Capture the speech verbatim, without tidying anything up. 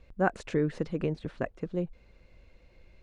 "That's true," said Higgins reflectively.